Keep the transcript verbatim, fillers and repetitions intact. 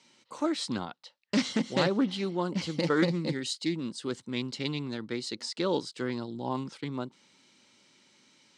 Of course not. Why would you want to burden your students with maintaining their basic skills during a long three month